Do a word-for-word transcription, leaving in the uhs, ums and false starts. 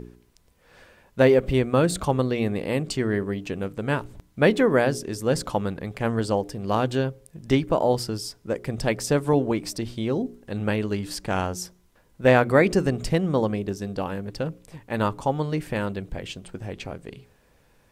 They appear most commonly in the anterior region of the mouth. Major ras is less common and can result in larger, deeper ulcers that can take several weeks to heal and may leave scars. They are greater than ten millimeters in diameter and are commonly found in patients with H I V.